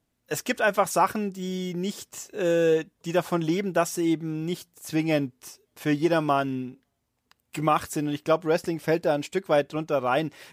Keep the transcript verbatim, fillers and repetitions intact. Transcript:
es gibt einfach Sachen, die nicht, äh, die davon leben, dass sie eben nicht zwingend für jedermann gemacht sind. Und ich glaube, Wrestling fällt da ein Stück weit drunter rein.